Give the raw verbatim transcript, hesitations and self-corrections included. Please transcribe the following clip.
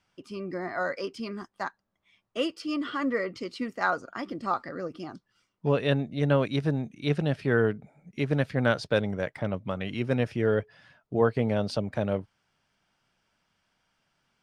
eighteen grand or eighteen, eighteen hundred to two thousand. I can talk. I really can. Well, and you know, even, even if you're, even if you're not spending that kind of money, even if you're working on some kind of